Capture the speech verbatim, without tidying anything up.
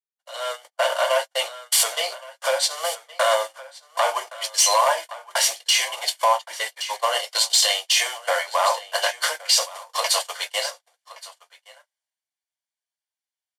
Um, and, and I think, for me, personally, um, I wouldn't use this live. I think the tuning is far too difficult on it. It doesn't stay in tune very well, and that could be something that puts off a beginner.